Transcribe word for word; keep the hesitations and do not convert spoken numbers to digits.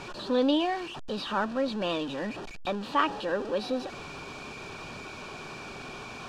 Lanier is Harper's manager, and Factor was his